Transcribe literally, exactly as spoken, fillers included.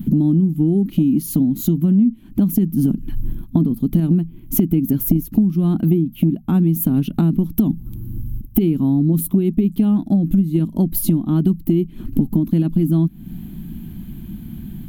équipements nouveaux qui sont survenus dans cette zone. En d'autres termes, cet exercice conjoint véhicule un message important. Téhéran, Moscou et Pékin ont plusieurs options à adopter pour contrer la présence